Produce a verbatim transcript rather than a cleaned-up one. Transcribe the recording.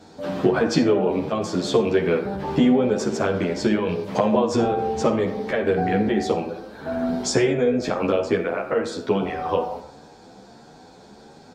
我还记得我们当时送这个低温的次产品是用黄包车上面盖的棉被送的，谁能想到现在二十多年后？